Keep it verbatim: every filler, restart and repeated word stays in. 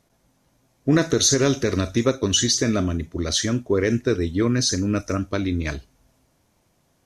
Una tercera alternativa consiste en la manipulación coherente de iones en una trampa lineal.